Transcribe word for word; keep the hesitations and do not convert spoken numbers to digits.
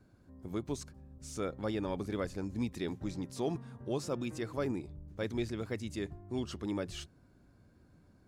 Выпуск с военным обозревателем Дмитрием Кузнецом о событиях войны. Поэтому, если вы хотите лучше понимать, что